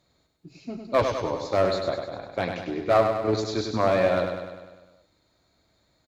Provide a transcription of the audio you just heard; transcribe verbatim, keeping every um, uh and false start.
Of course, I respect that. Thank you. That was just my uh,